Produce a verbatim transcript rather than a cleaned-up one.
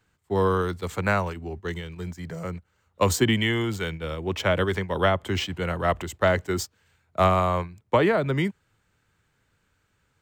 for the finale, we'll bring in Lindsay Dunn of City News, and uh, we'll chat everything about Raptors. She's been at Raptors practice. Um, but, yeah, in the meantime,